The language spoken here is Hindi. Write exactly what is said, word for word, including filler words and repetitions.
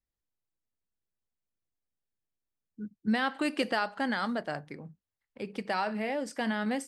मैं आपको एक किताब का नाम बताती हूँ। एक किताब है, उसका नाम है